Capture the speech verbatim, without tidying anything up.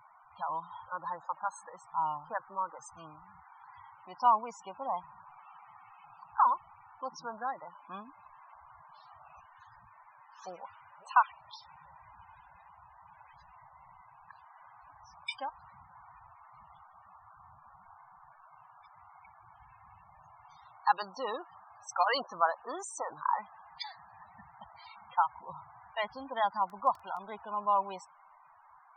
Ja, ja, det här är fantastiskt. Ja. Helt magiskt. Mm. Vi tar en whisky på det. Ja, något som en bra idé. Mm. Så, tack. Ja. Ja, men du, ska det inte vara is i den här? Kanske. Vet du inte det att här på Gotland dricker de bara whisky?